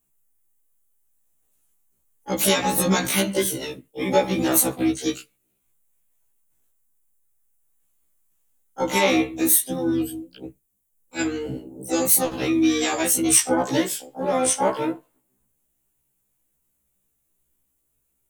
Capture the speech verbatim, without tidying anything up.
Okay, aber so man kennt dich, äh, überwiegend aus der Politik. Okay, bist du, ähm, sonst noch irgendwie, ja, weiß ich nicht, sportlich oder Sportler?